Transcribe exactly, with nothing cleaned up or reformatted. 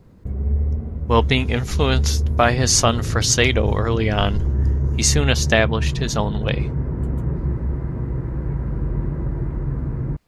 While being influenced by his son Fresedo early on, he soon established his own way.